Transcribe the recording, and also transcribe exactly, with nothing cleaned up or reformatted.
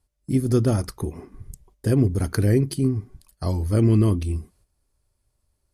I w dodatku: temu brak ręki, a owemu nogi.